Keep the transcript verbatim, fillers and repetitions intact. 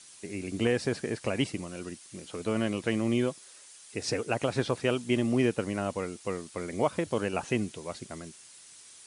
el inglés es, es clarísimo, en el, sobre todo en el Reino Unido, que se, la clase social viene muy determinada por el, por, por el lenguaje, por el acento, básicamente.